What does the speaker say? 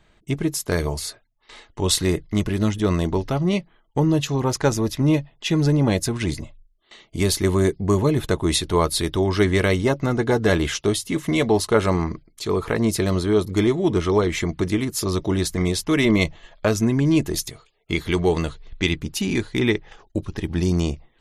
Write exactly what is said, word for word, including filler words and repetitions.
и представился. После непринужденной болтовни он начал рассказывать мне, чем занимается в жизни. Если вы бывали в такой ситуации, то уже, вероятно, догадались, что Стив не был, скажем, телохранителем звезд Голливуда, желающим поделиться закулисными историями о знаменитостях, их любовных перипетиях или употреблении